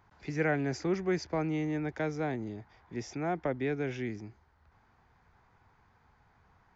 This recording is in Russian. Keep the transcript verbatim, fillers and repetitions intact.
Федеральная служба исполнения наказания. Весна, победа, жизнь.